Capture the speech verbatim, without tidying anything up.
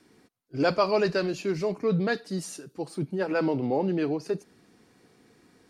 La parole est à Monsieur Jean-Claude Mathis, pour soutenir l'amendement numéro sept.